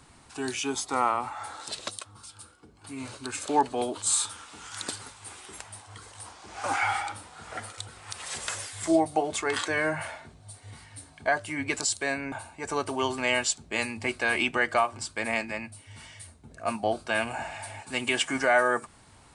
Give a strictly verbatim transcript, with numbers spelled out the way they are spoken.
there's just uh, there's four bolts, four bolts right there. After you get the spin, you have to let the wheels in there and spin, take the e-brake off and spin it, and then unbolt them. Then get a screwdriver,